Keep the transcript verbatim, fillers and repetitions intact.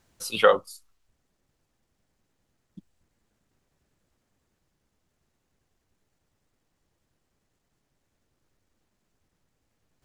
esses jogos.